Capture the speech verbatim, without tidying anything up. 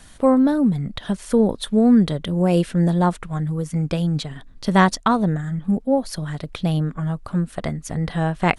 For a moment her thoughts wandered away from the loved one who was in danger to that other man who also had a claim on her confidence and her affection.